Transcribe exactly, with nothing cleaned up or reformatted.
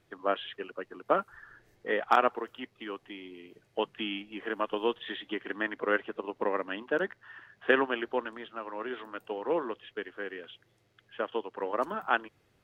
και βάσεις κλπ. κλπ. Ε, άρα προκύπτει ότι, ότι η χρηματοδότηση συγκεκριμένη προέρχεται από το πρόγραμμα Interreg. Θέλουμε λοιπόν εμείς να γνωρίζουμε το ρόλο της περιφέρειας σε αυτό το πρόγραμμα, αν